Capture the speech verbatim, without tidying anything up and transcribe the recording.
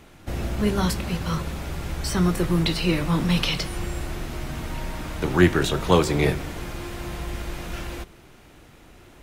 We lost people. Some of the wounded here won't make it. The Reapers are closing in.